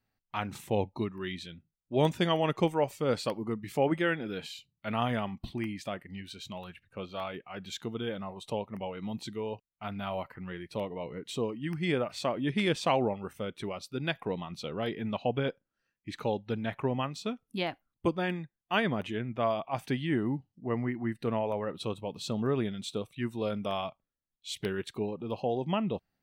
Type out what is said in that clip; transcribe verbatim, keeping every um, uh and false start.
and for good reason. One thing I want to cover off first that we're good before we get into this, and I am pleased I can use this knowledge because I, I discovered it and I was talking about it months ago, and now I can really talk about it. So you hear that you hear Sauron referred to as the Necromancer, right? In The Hobbit, he's called the Necromancer. Yeah. But then I imagine that after you, when we, we've done all our episodes about the Silmarillion and stuff, you've learned that spirits go to the Hall of Mandor.